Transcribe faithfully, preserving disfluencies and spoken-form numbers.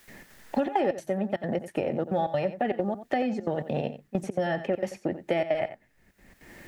トライはしてみたんですけれども、やっぱり思った以上に道が険しくて、